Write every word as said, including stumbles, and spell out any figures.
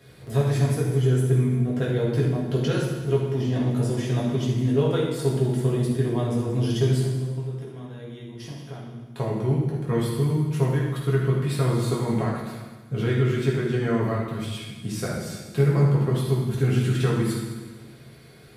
W dwa tysiące dwudziestym materiał Tyrman to Jazz. Rok później on okazał się na płycie winylowej. Są to utwory inspirowane zarówno życiorysem Leopolda Tyrmana, jak i jego książkami. To był po prostu człowiek, który podpisał ze sobą pakt, że jego życie będzie miało wartość i sens. Tyrman po prostu w tym życiu chciał być